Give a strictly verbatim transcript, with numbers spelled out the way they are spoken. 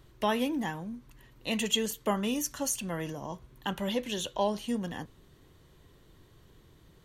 Buying Now introduced Burmese customary law and prohibited all human and